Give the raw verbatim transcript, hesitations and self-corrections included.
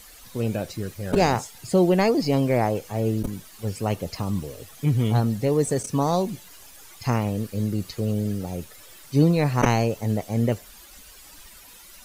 explain that to your parents? Yeah. So when I was younger, I, I was like a tomboy. Mm-hmm. Um, there was a small time in between like junior high and the end of